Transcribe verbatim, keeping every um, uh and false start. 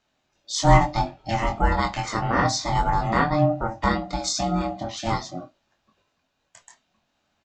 Suerte y recuerda que jamás celebró nada importante sin entusiasmo.